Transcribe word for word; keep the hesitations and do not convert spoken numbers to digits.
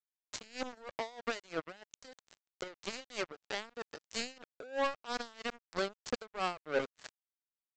Team were already arrested. Their D N A was found at the scene or on items linked to the robbery.